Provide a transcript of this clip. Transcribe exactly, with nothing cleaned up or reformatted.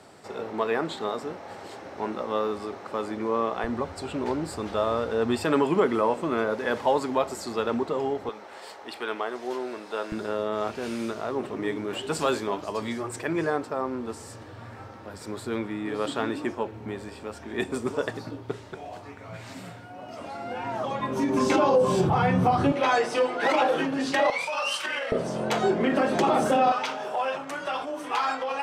äh, Mariannenstraße. Und aber so quasi nur ein Block zwischen uns. Und da äh, bin ich dann immer rübergelaufen. Er hat er Pause gemacht, ist zu seiner Mutter hoch. Und ich bin in meine Wohnung. Und dann äh, hat er ein Album von mir gemischt. Das weiß ich noch. Aber wie wir uns kennengelernt haben, das, weiß ich, muss irgendwie wahrscheinlich Hip-Hop-mäßig was gewesen sein. Einfache Gleichung, kann man nicht auf was steht. Mit euch Wasser.